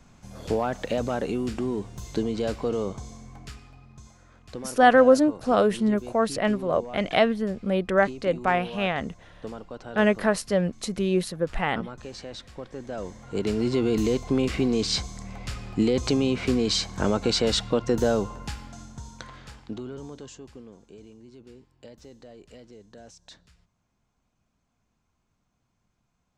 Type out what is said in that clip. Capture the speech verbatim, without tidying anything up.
Whatever you do, তুমি যা করো। This letter was enclosed in a coarse envelope and evidently directed by a hand unaccustomed to the use of a pen. এর ইংরেজি হবে let me finish. Let me finish. আমাকে শেষ করতে দাও। দুলের মতো শুকনো, এর ইংরেজি হবে as a dry as a dust.